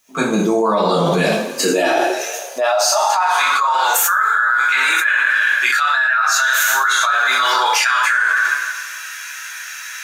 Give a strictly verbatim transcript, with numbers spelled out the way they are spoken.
open the door a little bit to that. Now, sometimes we go a little further, and we can even become that outside force by being a little counter